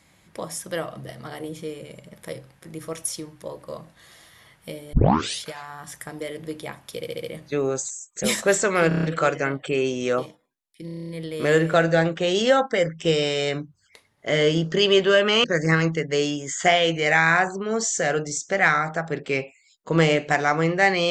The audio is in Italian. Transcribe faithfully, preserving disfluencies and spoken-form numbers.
Posso, però vabbè, magari se fai, li forzi un poco, eh, riesci a scambiare due chiacchiere. Giusto, questo me Più lo ricordo nelle, anche io. sì, più Me lo nelle... ricordo anche io perché eh, i primi due mesi, praticamente dei sei di Erasmus, ero disperata perché, come parlavo in danese,